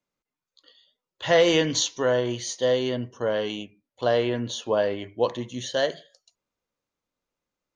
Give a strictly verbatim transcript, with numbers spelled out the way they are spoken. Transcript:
Pay and spray, stay and pray, play and sway, what did you say?